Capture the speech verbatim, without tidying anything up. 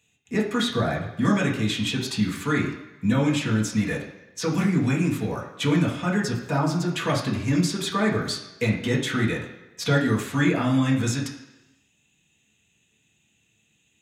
If prescribed, your medication ships to you free, no insurance needed. So what are you waiting for? Join the hundreds of thousands of trusted Hims subscribers and get treated. Start your free online visit